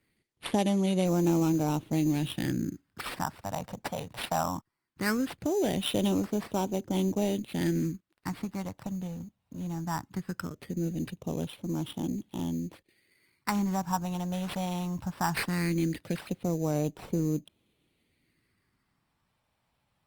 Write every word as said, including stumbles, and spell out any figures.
suddenly they were no longer offering Russian stuff that I could take. So there was Polish, and it was a Slavic language, and I figured it couldn't be, you know, that difficult to move into Polish from Russian. And I ended up having an amazing professor named Christopher Wertz who